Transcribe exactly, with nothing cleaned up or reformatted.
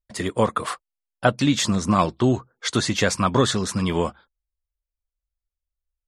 матери орков, отлично знал ту, что сейчас набросилась на него,